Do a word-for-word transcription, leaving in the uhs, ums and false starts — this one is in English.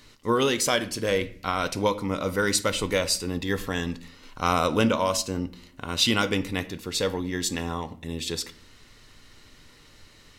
We're really excited today uh, to welcome a, a very special guest and a dear friend, uh, Linda Austin. Uh, she and I have been connected for several years now, and it's just